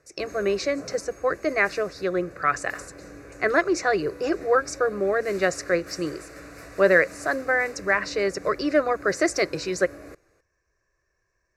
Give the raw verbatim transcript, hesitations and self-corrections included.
inflammation to support the natural healing process. And let me tell you, it works for more than just scraped knees. Whether it's sunburns, rashes, or even more persistent issues like